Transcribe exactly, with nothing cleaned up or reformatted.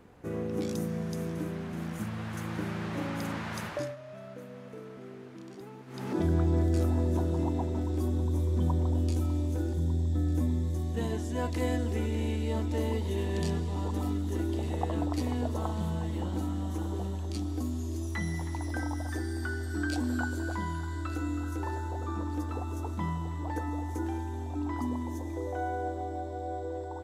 Desde aquel día te llevo a donde quiera que vaya.